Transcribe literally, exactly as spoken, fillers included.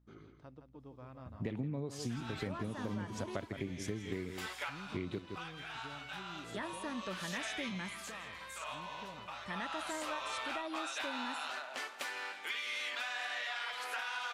De algún modo sí, o sea, entiendo totalmente esa parte que dices de que yo... Yan-sanと話しています。田中さんは宿題をしています。